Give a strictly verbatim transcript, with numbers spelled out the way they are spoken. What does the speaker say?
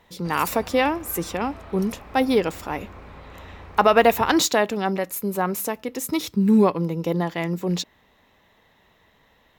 Nahverkehr sicher und barrierefrei. Aber bei der Veranstaltung am letzten Samstag geht es nicht nur um den generellen Wunsch